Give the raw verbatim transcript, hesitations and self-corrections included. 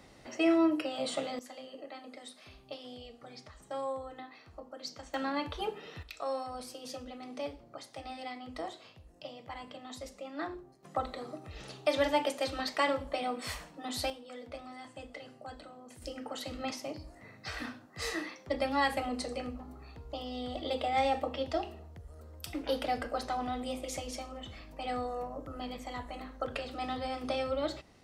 que suelen salir granitos eh, por esta zona o por esta zona de aquí, o si simplemente pues tenéis granitos eh, para que no se extiendan por todo. Es verdad que este es más caro, pero uff, no sé, yo lo tengo de hace tres, cuatro, cinco, seis meses. Lo tengo de hace mucho tiempo. Eh, le queda ya poquito y creo que cuesta unos dieciséis euros, pero merece la pena porque es menos de veinte euros